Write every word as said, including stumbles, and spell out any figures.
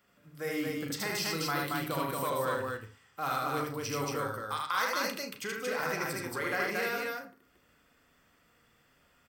they potentially might keep going forward uh, with, with Joker. I, I think, truthfully, I think it's a great idea.